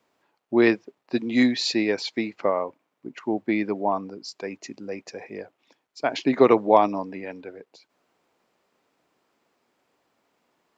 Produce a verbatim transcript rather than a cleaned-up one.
with the new C S V file, which will be the one that's dated later here. It's actually got a one on the end of it.